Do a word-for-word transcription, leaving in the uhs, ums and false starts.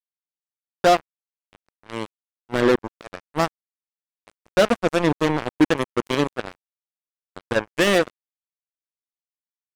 מלא במה. בטח הזה נמצאים מרבית המשפטיים שלנו. ועל זה